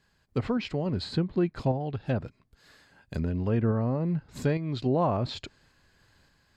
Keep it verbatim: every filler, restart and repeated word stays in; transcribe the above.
The first one is simply called Heaven, and then later on, Things Lost.